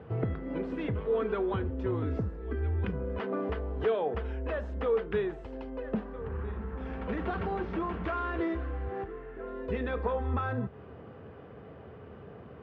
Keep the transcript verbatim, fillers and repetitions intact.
I'm sleep on the one twos. Yo, let's do this. Nitakushukani. Dine command.